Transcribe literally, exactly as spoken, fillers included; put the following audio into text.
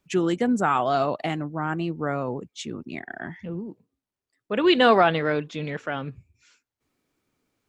Julie Gonzalo and Ronnie Rowe Junior Ooh. What do we know Ronnie Rowe Junior from?